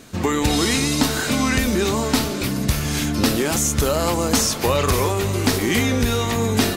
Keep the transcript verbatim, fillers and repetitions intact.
Былых времен не осталось порой имен.